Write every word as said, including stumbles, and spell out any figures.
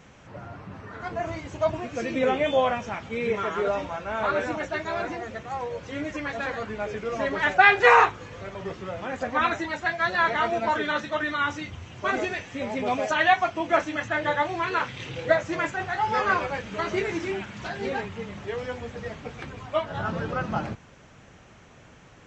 Kan dari Sukabumi. Tadi bilangnya bawa orang sakit. Saya bilang mana? Mana si Mesteng kan sini? Sini si Mesteng. Koordinasi dulu. Si Mesteng sih. Mana si Mesteng kanya? Kamu koordinasi koordinasi. Mana sini? Sim sim kamu. Saya petugas si Mesteng kamu mana? Enggak si Mesteng kamu mana? Kan sini di sini. Sini sini. Ya udah mesti dia. Loh, berapa?